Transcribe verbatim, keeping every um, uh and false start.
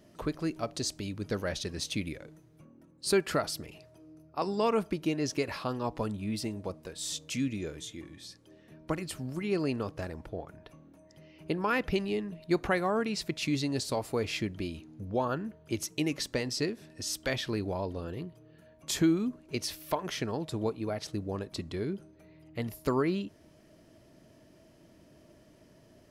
quickly up to speed with the rest of the studio. So trust me, a lot of beginners get hung up on using what the studios use, but it's really not that important. In my opinion, your priorities for choosing a software should be one, it's inexpensive, especially while learning, two, it's functional to what you actually want it to do, and three,